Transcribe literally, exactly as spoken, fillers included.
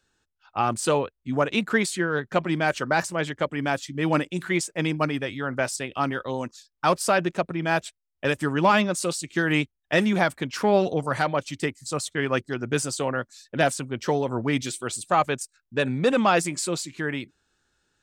Um, so you want to increase your company match or maximize your company match. You may want to increase any money that you're investing on your own outside the company match. And if you're relying on Social Security and you have control over how much you take from Social Security, like you're the business owner and have some control over wages versus profits, then minimizing Social Security